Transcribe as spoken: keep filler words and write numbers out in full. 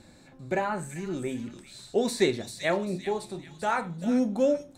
brasileiros. Ou seja, é um imposto da Google